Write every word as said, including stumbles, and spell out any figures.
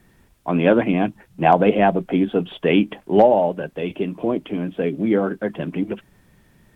On the other hand, now they have a piece of state law that they can point to and say, we are attempting to